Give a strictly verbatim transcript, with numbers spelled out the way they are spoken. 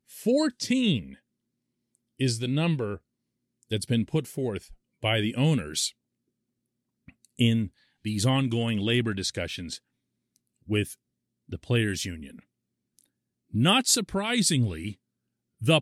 fourteen is the number that's been put forth by the owners in these ongoing labor discussions with the players' union. Not surprisingly, the